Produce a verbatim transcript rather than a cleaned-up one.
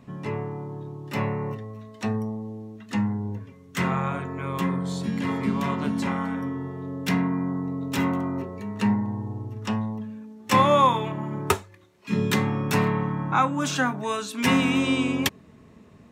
God knows He could feel all the time. Oh, I wish I was me.